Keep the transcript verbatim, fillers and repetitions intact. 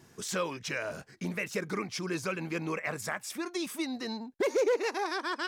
Soldier, in welcher Grundschule sollen wir nur Ersatz für dich finden?